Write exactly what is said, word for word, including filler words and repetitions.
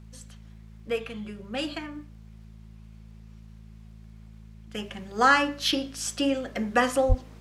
They can do mayhem. They can lie, cheat, steal, embezzle,